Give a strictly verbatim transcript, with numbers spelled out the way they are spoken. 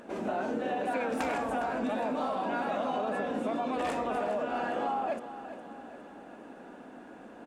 Sí, sí, vamos, vamos, vamos, vamos, vamos.